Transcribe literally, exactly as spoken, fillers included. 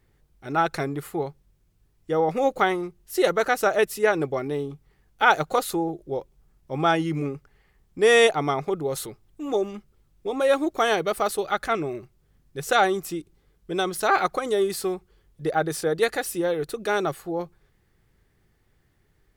anaa akandifoɔ. Yɛwɔ ho kwan sɛ yɛbɛkasa atia nnebɔne a ɛkɔ so wɔ ɔman yi mu ne aman hodoɔ so. Mmom, wɔma yɛho kwan a yɛbɛfa so aka no. Ne saa nti, menam saa akwanya yi so de adesrɛdeɛ kɛseɛ reto Ghanafoɔ